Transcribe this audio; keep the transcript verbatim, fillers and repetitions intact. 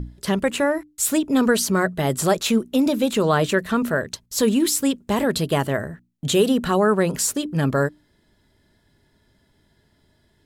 Temperature? Sleep Number smart beds let you individualize your comfort so you sleep better together. J D Power ranks Sleep Number